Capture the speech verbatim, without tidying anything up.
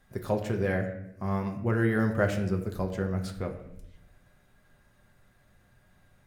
the culture there. Um, what are your impressions of the culture in Mexico?